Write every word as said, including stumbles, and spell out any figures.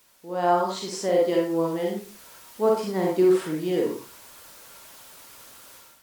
"Well," she said, "young woman, what can I do for you?"